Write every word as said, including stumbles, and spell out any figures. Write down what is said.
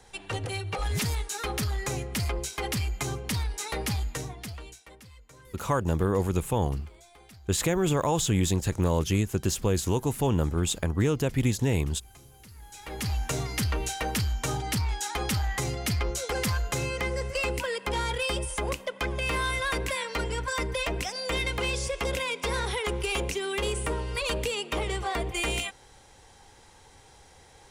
The card number over the phone. The scammers are also using technology that displays local phone numbers and real deputies' names